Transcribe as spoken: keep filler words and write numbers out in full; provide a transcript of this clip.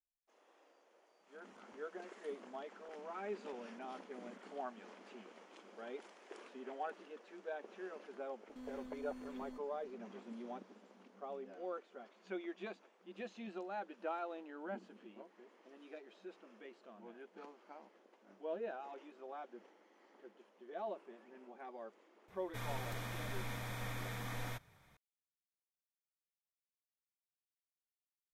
You're, you're going to create mycorrhizal inoculant formula, T, right? So you don't want it to get too bacterial because that'll that'll beat up your mycorrhizae numbers, and you want probably yeah. more extraction. So you're just you just use a lab to dial in your recipe, okay. and then you got your system based on well, that. Will you tell us how? Well, yeah, I'll use the lab to, to, to develop it, and then we'll have our protocol standard.